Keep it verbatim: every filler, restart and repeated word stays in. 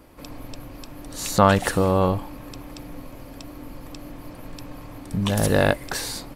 Psycho, NetX.